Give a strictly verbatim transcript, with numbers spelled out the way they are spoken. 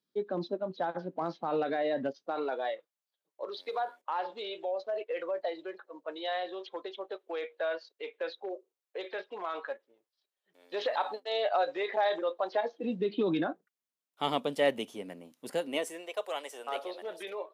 ये कम से कम चार से पाँच साल लगाए या दस साल लगाए। और उसके बाद आज भी बहुत सारी एडवर्टाइजमेंट कंपनियां हैं जो छोटे-छोटे को-एक्टर्स, एक्टर्स को एक्टर्स की माँग करती हैं। जैसे आपने अ, देख रहा है विनोद, पंचायत सीरीज़ देखी होगी ना? हाँ, हाँ, पंचायत देखी है मैंने। उसका नया सीज़न देखा, पुराने सीज़न हाँ, देखे तो हैं उसमें मैंने उसके। विनो